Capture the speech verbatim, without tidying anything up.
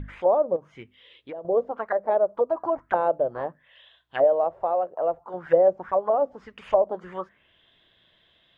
performance e a moça tá com a cara toda cortada, né? Aí ela fala, ela conversa, fala, nossa, sinto falta de você.